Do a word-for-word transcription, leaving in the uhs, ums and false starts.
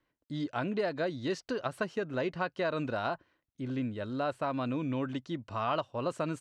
ಈ ಅಂಗ್ಡ್ಯಾಗ ಎಷ್ಟ್ ಅಸಹ್ಯದ್ ಲೈಟ್ ಹಾಕ್ಯಾರಂದ್ರ ಇಲ್ಲಿನ್ ಎಲ್ಲಾ ಸಾಮಾನು ನೋಡ್ಲಿಕ್ಕಿ ಭಾಳ ಹೊಲಸ್ ಅನಸ್ತಾವ್.